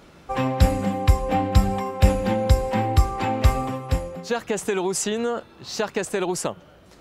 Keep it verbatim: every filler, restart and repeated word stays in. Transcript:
Cher Castelroussine, cher Castelroussin,